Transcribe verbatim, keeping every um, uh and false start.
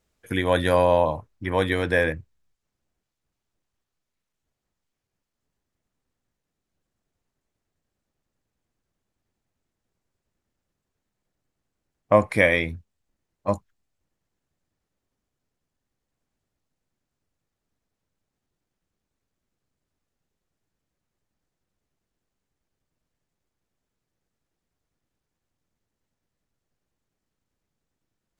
Li voglio, li voglio vedere. Ok. O-